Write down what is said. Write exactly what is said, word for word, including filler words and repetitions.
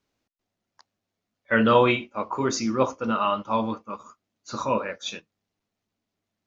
Ar ndóigh tá cúrsaí rachtaine ann tábhachtach sa chothaocht sin.